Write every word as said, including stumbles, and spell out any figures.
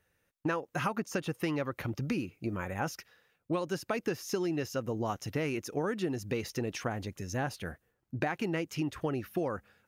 Now, how could such a thing ever come to be, you might ask? Well, despite the silliness of the law today, its origin is based in a tragic disaster. Back in nineteen twenty-four,